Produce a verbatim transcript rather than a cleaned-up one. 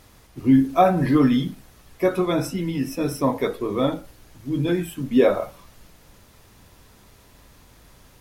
Rue Anne Joly, quatre-vingt-six mille cinq cent quatre-vingts Vouneuil-sous-Biard